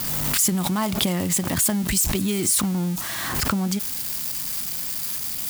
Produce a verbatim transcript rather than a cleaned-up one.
c'est normal que cette personne puisse payer son, comment dire,